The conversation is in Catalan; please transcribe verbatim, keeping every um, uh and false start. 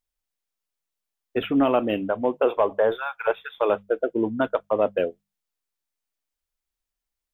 És un element de molta esveltesa gràcies a l'estreta columna que fa de peu.